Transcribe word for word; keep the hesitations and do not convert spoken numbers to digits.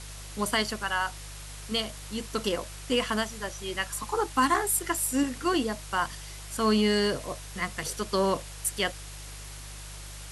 もう最初からね、言っとけよっていう話だし、なんかそこのバランスがすごいやっぱ、そういう、おなんか人と付き合っ